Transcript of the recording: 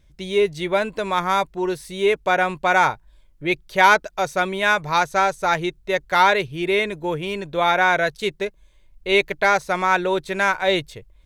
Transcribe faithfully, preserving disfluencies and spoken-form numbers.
भारतीय जीवन्त महापुरुषीय परम्परा विख्यात असमिया भाषा साहित्यकार हीरेन गोहीन द्वारा रचित एकटा समालोचना अछि।